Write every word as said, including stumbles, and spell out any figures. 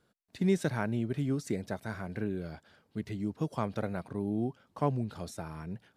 ที่นี่สถานีวิทยุเสียงจากทหารเรือวิทยุเพื่อความตระหนักรู้ข้อมูลข่าวสาร